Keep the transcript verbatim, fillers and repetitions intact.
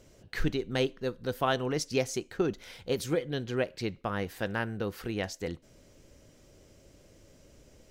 Could it make the, the final list? Yes, it could. It's written and directed by Fernando Frias del